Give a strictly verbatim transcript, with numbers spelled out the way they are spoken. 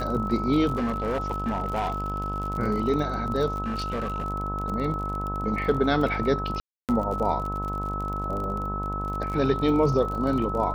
قد ايه بنتوافق مع بعض، مم. لنا اهداف مشتركة. تمام، بنحب نعمل حاجات كتير مع بعض، احنا الاتنين مصدر امان لبعض.